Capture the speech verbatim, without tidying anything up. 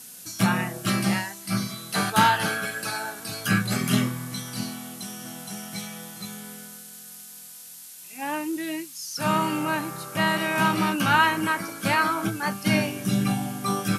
Finally at the bottom of the list. And it's so much better on my mind not to count my days.